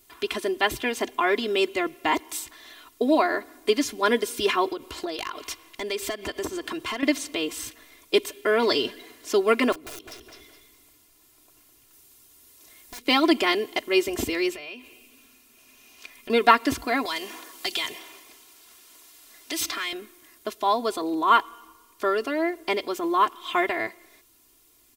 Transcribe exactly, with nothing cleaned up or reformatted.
because investors had already made their bets, or they just wanted to see how it would play out. And they said that this is a competitive space, it's early, so we're gonna wait. We failed again at raising Series A, and we were back to square one again. This time, the fall was a lot further and it was a lot harder.